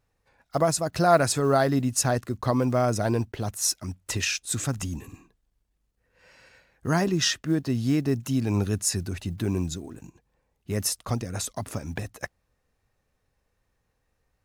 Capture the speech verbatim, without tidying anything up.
Aber es war klar, dass für Riley die Zeit gekommen war, seinen Platz am Tisch zu verdienen. Riley spürte jede Dielenritze durch die dünnen Sohlen. Jetzt konnte er das Opfer im Bett erkennen.